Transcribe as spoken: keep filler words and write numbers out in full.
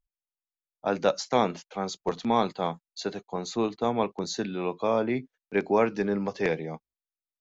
Għaldaqstant Transport Malta se tikkonsulta mal-kunsilli lokali rigward din il-materja.